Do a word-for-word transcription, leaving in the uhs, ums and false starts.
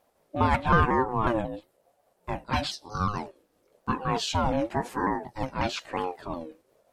My daughter wanted an iced lemon, but my son preferred an ice cream cone.